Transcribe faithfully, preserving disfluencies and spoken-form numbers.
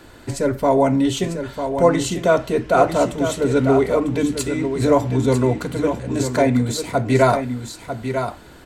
Selfa One Nation ፖሊሲታት የተአታቱ ስለዘለው እም ድምጽ ይዝረኽቡ ዘለው ክትብል ንስካይ ኒውስ ሓቢራ